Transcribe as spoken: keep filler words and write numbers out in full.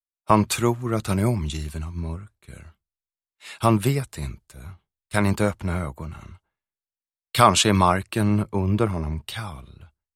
Han tror att han är omgiven av mörker. Han vet inte, kan inte öppna ögonen. Kanske är marken under honom kall,